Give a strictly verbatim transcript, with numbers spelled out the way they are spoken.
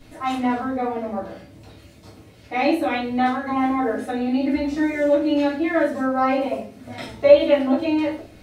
I never go in order. Okay, so I never go in order. So you need to make sure you're looking up here as we're writing. Baden, looking at